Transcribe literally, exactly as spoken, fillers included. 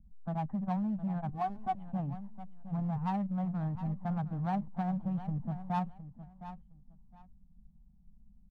but I could only hear of one such case, when the hired laborers in some of the rice plantations of South